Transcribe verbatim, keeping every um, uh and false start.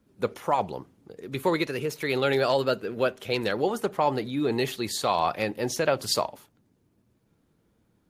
the problem? Before we get to the history and learning all about the, what came there, what was the problem that you initially saw and, and set out to solve?